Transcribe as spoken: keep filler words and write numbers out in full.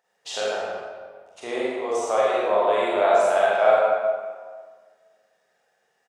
شدم که یک عذرخواهی واقعی و از ته قلب